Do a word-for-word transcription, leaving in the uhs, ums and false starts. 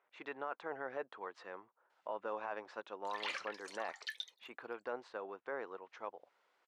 She did not turn her head towards him, although having such a long and slender neck, she could have done so with very little trouble.